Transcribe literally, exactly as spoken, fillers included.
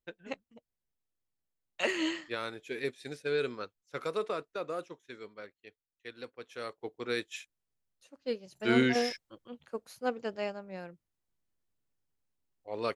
Yani çö- hepsini severim ben. Sakatat hatta daha çok seviyorum belki. Kelle paça, kokoreç, Çok ilginç. Ben onların söğüş. ı-ı, kokusuna bile dayanamıyorum. Valla